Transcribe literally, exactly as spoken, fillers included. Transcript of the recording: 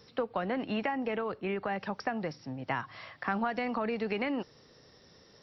수도권은 이 단계로 일괄 격상됐습니다. 강화된 거리 두기는